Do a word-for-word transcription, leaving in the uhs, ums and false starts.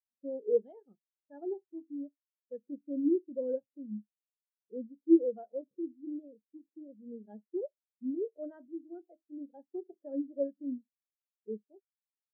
horaire, ça va leur convenir, parce que c'est mieux que dans leur pays. Et du coup, on va entre guillemets souffrir d'immigration, mais on a besoin de cette immigration pour faire vivre le pays. Et ça,